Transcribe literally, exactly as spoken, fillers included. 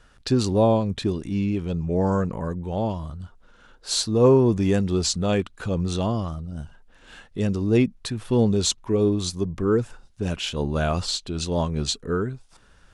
'Tis long till eve and morn are gone, slow the endless night comes on, and late to fullness grows the birth that shall last as long as earth.